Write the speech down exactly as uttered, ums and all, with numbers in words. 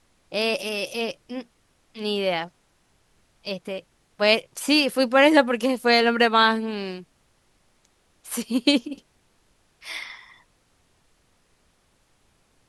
Eh, eh, eh, mm, ni idea. Este, pues sí, fui por eso porque fue el hombre más... mm, sí.